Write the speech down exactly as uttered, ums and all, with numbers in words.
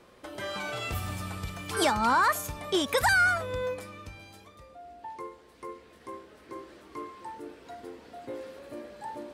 よーし行くぞ。